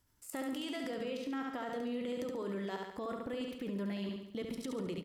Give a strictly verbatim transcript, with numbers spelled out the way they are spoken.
സംഗീത ഗവേഷണ അക്കാദമിയുടേതുപോലുള്ള കോർപ്പറേറ്റ് പിന്തുണയും ലഭിച്ചുകൊണ്ടിരിക്കും.